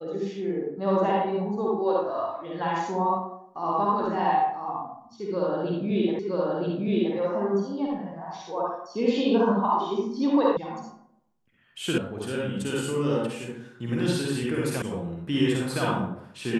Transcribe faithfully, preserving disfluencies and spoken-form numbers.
就是没有在这边工作过的人来说，呃，包括在呃这个领域这个领域也没有太多经验的人来说，其实是一个很好的学习机会，这样子。是的，我觉得你这说的就是你们的实习更像一种毕业生项目，是